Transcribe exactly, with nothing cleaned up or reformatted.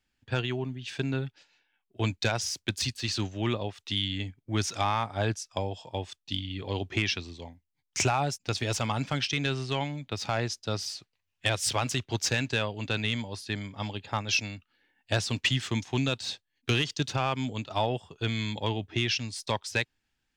Perioden, wie ich finde. Und das bezieht sich sowohl auf die U S A als auch auf die europäische Saison. Klar ist, dass wir erst am Anfang stehen der Saison. Das heißt, dass erst zwanzig Prozent der Unternehmen aus dem amerikanischen S und P fünfhundert berichtet haben und auch im europäischen Stoxx